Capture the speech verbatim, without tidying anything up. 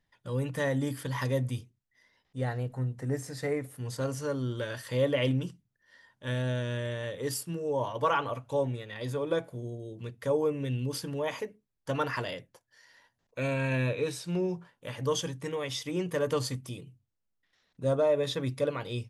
لو انت ليك في الحاجات دي. يعني كنت لسه شايف مسلسل خيال علمي، آه اسمه عبارة عن أرقام، يعني عايز أقولك، ومتكون من موسم واحد تمن حلقات. آه اسمه حداشر اتنين وعشرين تلاتة وستين. ده بقى يا باشا بيتكلم عن إيه؟